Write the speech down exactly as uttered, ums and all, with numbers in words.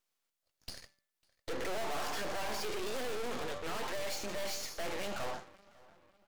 De proawachter woansdei wie hiele jûn oan it neittwêsten west by de winkel.